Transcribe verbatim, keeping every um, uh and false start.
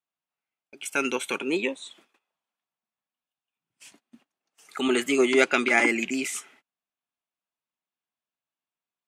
Aquí están dos tornillos. Como les digo, yo ya cambié a L E Ds.